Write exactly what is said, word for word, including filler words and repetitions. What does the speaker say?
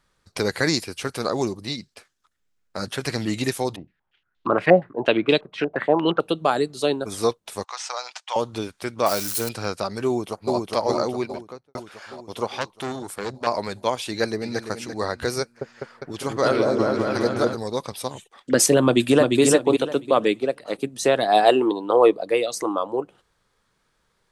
تبقى كاريت التيشيرت من اول وجديد. انا التيشيرت كان بيجي لي فاضي. ما انا فاهم، انت بيجي لك التيشيرت خام وانت بتطبع عليه الديزاين نفسه. بالظبط، فالقصه بقى ان انت تقعد تطبع الديزاين اللي انت هتعمله وتروح مقطعه الاول من القطع، وتروح حاطه فيطبع او ما يطبعش يجلي منك فتشوف وهكذا، وتروح بقى الالوان والحاجات دي. لا الموضوع كان صعب. بس لما بيجي لك بيزك وانت بتطبع بيجي لك اكيد بسعر اقل من ان هو يبقى جاي اصلا معمول.